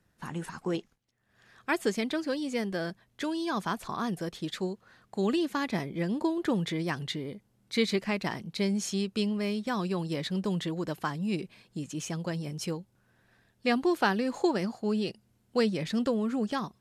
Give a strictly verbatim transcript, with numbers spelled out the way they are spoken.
法律法规。而此前征求意见的中医药法草案则提出，鼓励发展人工种植养殖，支持开展珍稀濒危药用野生动植物的繁育以及相关研究。两部法律互为呼应，为野生动物入药